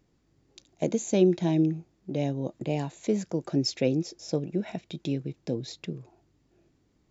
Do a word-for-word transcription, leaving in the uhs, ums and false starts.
At the same time, there, were, there are physical constraints, so you have to deal with those too.